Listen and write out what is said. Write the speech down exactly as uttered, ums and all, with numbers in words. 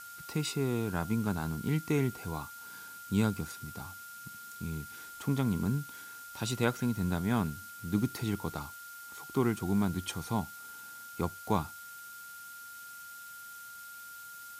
태시의 라빈과 나눈 일 대일 대화 이야기였습니다. 이 총장님은 다시 대학생이 된다면 느긋해질 거다. 속도를 조금만 늦춰서 옆과